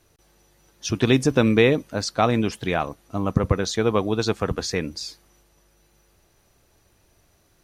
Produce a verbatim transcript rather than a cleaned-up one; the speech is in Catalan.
S'utilitza també a escala industrial, en la preparació de begudes efervescents.